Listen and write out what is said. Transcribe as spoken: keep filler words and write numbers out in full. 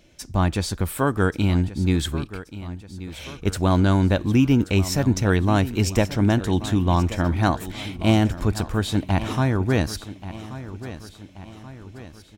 by Jessica Ferger in Newsweek. It's well known that leading a sedentary life is detrimental to long-term health and puts a person at higher risk